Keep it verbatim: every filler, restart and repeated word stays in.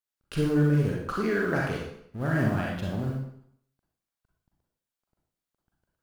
Killer made a clear racket. Where am I, gentlemen?